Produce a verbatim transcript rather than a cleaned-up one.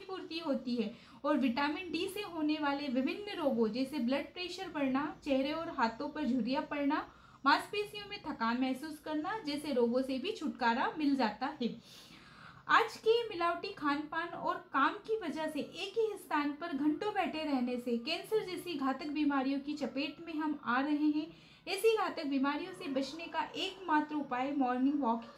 पूर्ति होती है और विटामिन डी से होने वाले विभिन्न रोगों जैसे ब्लड प्रेशर बढ़ना, चेहरे और हाथों पर झुर्रियां पड़ना, मांसपेशियों में थकान महसूस करना जैसे रोगों से भी छुटकारा मिल जाता है। आज के मिलावटी खान पान और काम की वजह से एक ही स्थान पर घंटों बैठे रहने से कैंसर जैसी घातक बीमारियों की चपेट में हम आ रहे हैं। ऐसी घातक बीमारियों से बचने का एकमात्र उपाय मॉर्निंग वॉक